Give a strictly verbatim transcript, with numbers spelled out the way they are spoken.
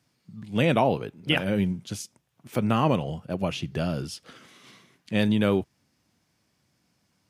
land all of it. Yeah. I mean, just phenomenal at what she does. And, you know,